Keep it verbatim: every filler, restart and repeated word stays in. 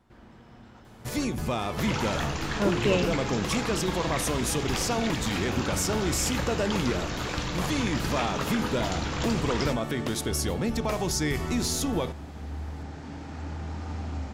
Viva a Vida! Um okay. programa com dicas e informações sobre saúde, educação e cidadania. Viva a Vida! Um programa feito especialmente para você e sua